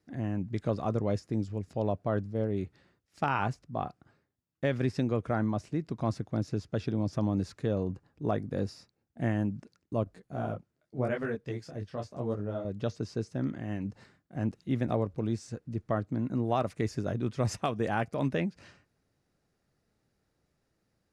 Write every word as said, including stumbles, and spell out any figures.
and because otherwise things will fall apart very fast. But every single crime must lead to consequences, especially when someone is killed like this. And look, uh, whatever it takes, I trust our uh, justice system and and even our police department. In a lot of cases, I do trust how they act on things.